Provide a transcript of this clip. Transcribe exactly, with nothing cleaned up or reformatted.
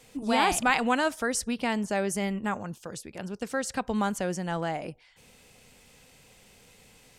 way. Yes. My, one of the first weekends I was in, not one first weekends, but the first couple months I was in L A,